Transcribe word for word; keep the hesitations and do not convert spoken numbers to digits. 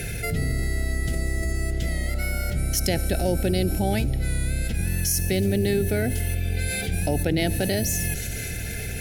Step to open in point, spin maneuver, open impetus,